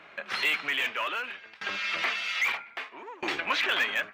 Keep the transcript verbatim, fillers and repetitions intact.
एक million dollar मुश्किल नहीं है।